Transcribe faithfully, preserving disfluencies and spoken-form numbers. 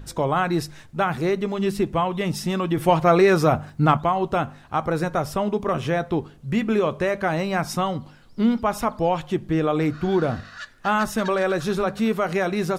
escolares da Rede Municipal de Ensino de Fortaleza. Na pauta, a apresentação do projeto Biblioteca em Ação, um passaporte pela leitura. A Assembleia Legislativa realiza